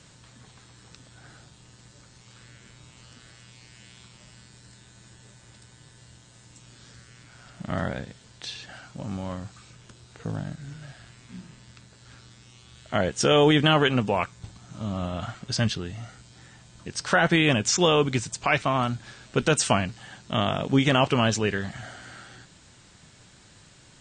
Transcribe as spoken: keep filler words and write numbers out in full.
Alright, one more paren. Alright, so we've now written a block, uh, essentially. It's crappy and it's slow because it's Python, but that's fine. Uh, we can optimize later.